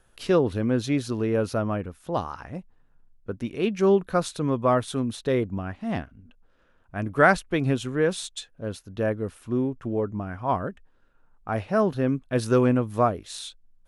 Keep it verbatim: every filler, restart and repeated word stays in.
killed him as easily as I might a fly, but the age-old custom of Barsoom stayed my hand, and grasping his wrist as the dagger flew toward my heart, I held him as though in a vice,